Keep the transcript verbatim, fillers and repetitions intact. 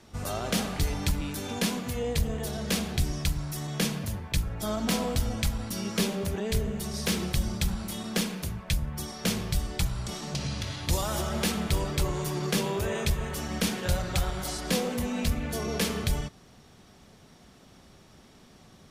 Para que ni tuvieras amor y comprensión. Cuando todo era más bonito,